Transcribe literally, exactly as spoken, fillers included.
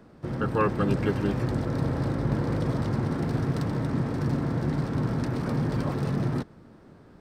D'accordo, panie Piotrze.